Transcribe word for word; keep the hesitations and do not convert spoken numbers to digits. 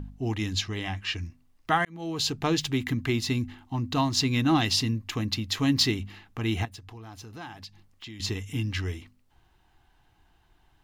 audience reaction. Barrymore was supposed to be competing on Dancing in Ice in twenty twenty, but he had to pull out of that due to injury.